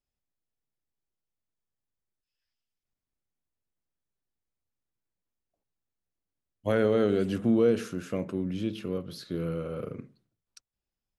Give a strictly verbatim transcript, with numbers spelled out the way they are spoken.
Ouais, ouais, là, du coup, ouais, je, je suis un peu obligé, tu vois, parce que, euh,